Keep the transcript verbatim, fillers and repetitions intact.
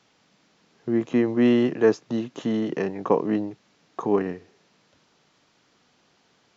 Wee Kim Wee Leslie Kee and Godwin Koay